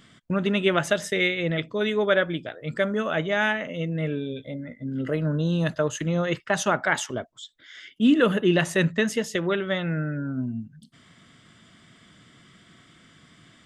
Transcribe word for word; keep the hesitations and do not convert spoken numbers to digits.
Uno tiene que basarse en el código para aplicar. En cambio, allá en el, en, en el Reino Unido, Estados Unidos, es caso a caso la cosa. Y, los, y las sentencias se vuelven